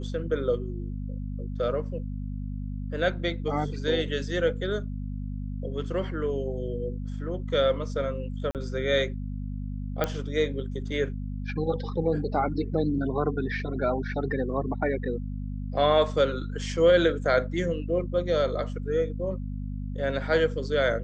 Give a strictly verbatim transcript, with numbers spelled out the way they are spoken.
سيمبل لو لو تعرفوا. هناك بيبقى في زي جزيرة كده، وبتروح له بفلوكة مثلا خمس دقايق عشر دقايق بالكتير. هو تقريبا بتعديك باين من الغرب للشرق او الشرق للغرب حاجه كده. اه فالشوية اللي بتعديهم دول بقى العشر دقايق دول يعني حاجة فظيعة يعني.